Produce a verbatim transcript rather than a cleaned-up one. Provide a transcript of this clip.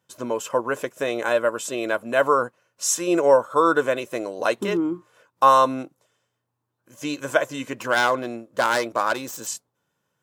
It's the most horrific thing I have ever seen. I've never seen or heard of anything like it. Mm-hmm. Um, the the fact that you could drown in dying bodies is